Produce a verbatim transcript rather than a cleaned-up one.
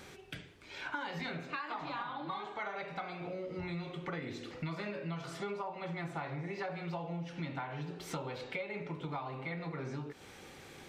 Ah, gente, calma, calma. Vamos parar aqui também um, um minuto para isto. Nós, ainda, nós recebemos algumas mensagens e já vimos alguns comentários de pessoas, quer em Portugal e quer no Brasil,